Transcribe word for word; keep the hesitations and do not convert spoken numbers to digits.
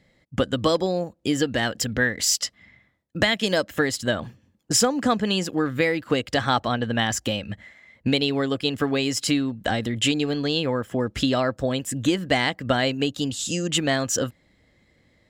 But the bubble is about to burst. Backing up first, though, some companies were very quick to hop onto the mask game. Many were looking for ways to, either genuinely or for P R points, give back by making huge amounts of